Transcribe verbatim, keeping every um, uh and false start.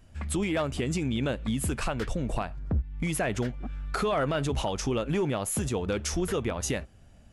足以让田径迷们一次看个痛快。预赛中，科尔曼就跑出了六秒四九的出色表现。